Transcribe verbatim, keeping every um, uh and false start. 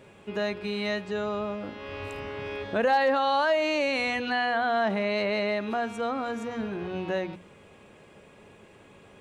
जिंदगी जो रहो न है मज़ो जिंदगी।